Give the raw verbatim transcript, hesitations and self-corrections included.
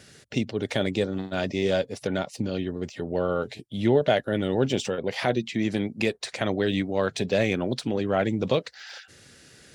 people to kind of get an idea if they're not familiar with your work, your background and origin story. Like, how did you even get to kind of where you are today and ultimately writing the book?